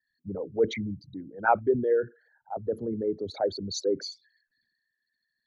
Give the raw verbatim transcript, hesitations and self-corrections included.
you know, what you need to do. And I've been there. I've definitely made those types of mistakes.